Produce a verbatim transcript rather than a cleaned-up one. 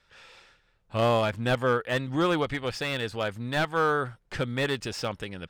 Oh, I've never, and really what people are saying is, well, I've never committed to something in the